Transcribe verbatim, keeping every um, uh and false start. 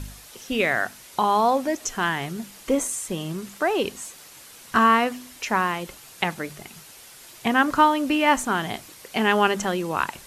hear all the time this same phrase. I've tried everything, and I'm calling B S on it, and I want to tell you why.